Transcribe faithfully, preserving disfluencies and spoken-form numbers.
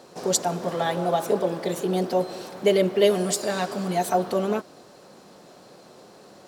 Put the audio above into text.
Apuestan por la innovación, por el crecimiento del empleo en nuestra comunidad autónoma.